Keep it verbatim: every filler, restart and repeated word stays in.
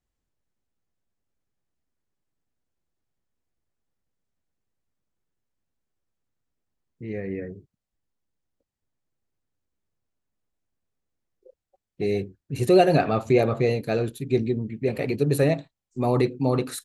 Iya, iya, iya. Oke. Di situ ada nggak mafia mafianya kalau game-game yang kayak gitu biasanya mau di mau di